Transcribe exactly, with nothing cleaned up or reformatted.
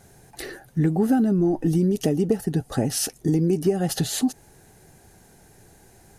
Le gouvernement limite la liberté de presse, les médias restent censurés.